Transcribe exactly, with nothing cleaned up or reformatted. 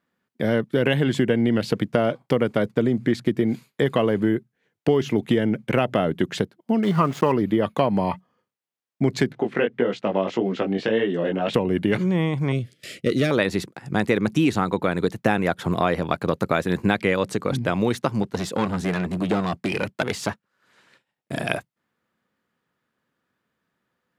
Ja rehellisyyden nimessä pitää todeta, että Limp Bizkitin eka levy pois lukien räpäytykset on ihan solidia kamaa. Mutta sitten kun Fred Durst avaa suunsa, niin se ei ole enää solidia. Niin, niin. Ja jälleen siis, mä en tiedä, mä tiisaan koko ajan, että tämän jakson aihe, vaikka totta kai se nyt näkee otsikoista ja muista, mutta siis onhan siinä nyt niin kuin jana piirrettävissä.